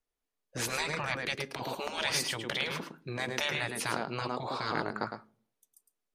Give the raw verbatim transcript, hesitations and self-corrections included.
Зникли під похмурістю брів, не дивляться на кухарка.